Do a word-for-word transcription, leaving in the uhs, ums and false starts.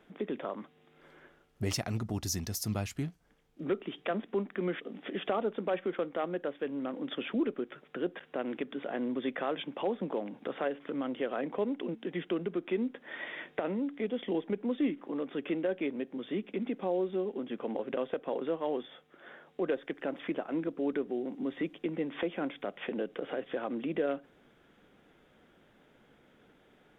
entwickelt haben. Welche Angebote sind das zum Beispiel? Wirklich ganz bunt gemischt. Ich starte zum Beispiel schon damit, dass wenn man unsere Schule betritt, dann gibt es einen musikalischen Pausengong. Das heißt, wenn man hier reinkommt und die Stunde beginnt, dann geht es los mit Musik. Und unsere Kinder gehen mit Musik in die Pause und sie kommen auch wieder aus der Pause raus. Oder es gibt ganz viele Angebote, wo Musik in den Fächern stattfindet. Das heißt, wir haben Lieder